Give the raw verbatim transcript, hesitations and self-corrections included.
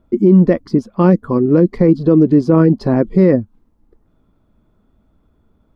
the indexes icon located on the Design tab here.